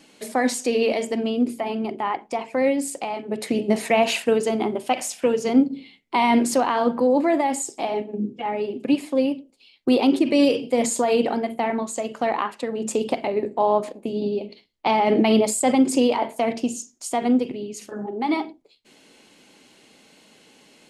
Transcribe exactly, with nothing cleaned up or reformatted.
First day is the main thing that differs um, between the fresh frozen and the fixed frozen. Um, so I'll go over this um, very briefly. We incubate the slide on the thermal cycler after we take it out of the um, minus seventy at thirty-seven degrees for one minute.